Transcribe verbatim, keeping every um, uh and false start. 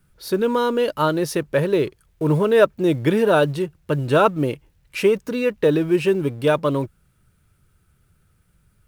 cinema में आने से पहले, उन्होंने अपने गृह राज्य पंजाब में क्षेत्रीय टेलीविज़न विज्ञापनों